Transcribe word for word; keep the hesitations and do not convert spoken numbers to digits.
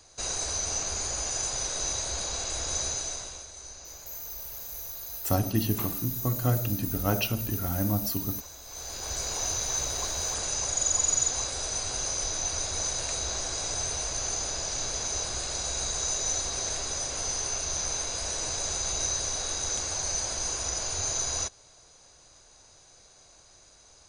Zeitliche Verfügbarkeit und die Bereitschaft, ihre Heimat zu repräsentieren.